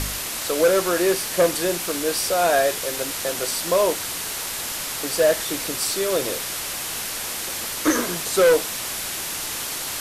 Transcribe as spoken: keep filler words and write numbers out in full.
So whatever it is comes in from this side, and the, and the smoke is actually concealing it. So